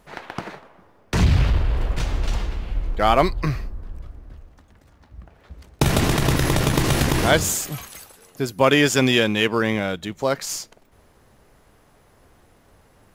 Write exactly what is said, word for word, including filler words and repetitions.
Got him. Nice. His buddy is in the uh, neighboring uh, duplex.